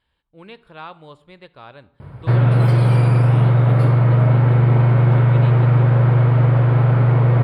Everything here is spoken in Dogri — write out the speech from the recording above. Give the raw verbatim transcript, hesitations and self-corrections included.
उ'नें खराब मौसमें दे कारण दो ज्हार